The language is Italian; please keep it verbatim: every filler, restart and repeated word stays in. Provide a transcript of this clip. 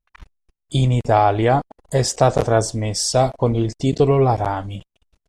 In Italia è stata trasmessa con il titolo Larami.